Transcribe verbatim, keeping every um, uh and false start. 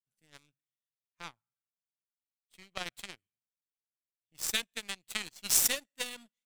them how? Two by two. He sent them in twos. He sent them